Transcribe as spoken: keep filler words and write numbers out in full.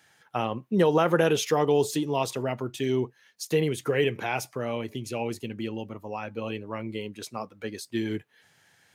Um, you know, Leverett had his struggles. Seton lost a rep or two. Stinney was great in pass pro. I think he's always going to be a little bit of a liability in the run game, just not the biggest dude.